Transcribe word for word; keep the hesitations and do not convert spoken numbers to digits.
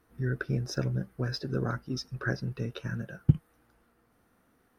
European settlement west of the Rockies in present-day Canada.